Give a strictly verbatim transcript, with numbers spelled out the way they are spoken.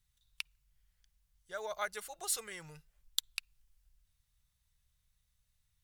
Yɛwɔ Ɔgyefo bosome mu.